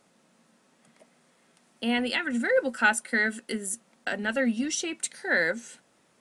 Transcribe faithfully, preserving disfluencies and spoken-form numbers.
And the average variable cost curve is another U-shaped curve